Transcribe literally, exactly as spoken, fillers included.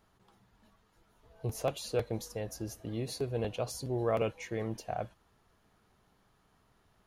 In such circumstances the use of an adjustable rudder trim tab